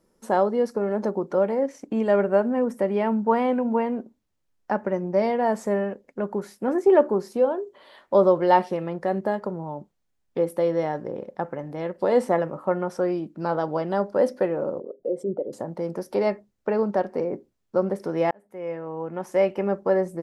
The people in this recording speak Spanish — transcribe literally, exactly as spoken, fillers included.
audios con unos locutores y la verdad me gustaría un buen, un buen aprender a hacer locución, no sé si locución o doblaje, me encanta como esta idea de aprender, pues a lo mejor no soy nada buena, pues, pero es interesante. Entonces quería preguntarte dónde estudiaste o no sé, qué me puedes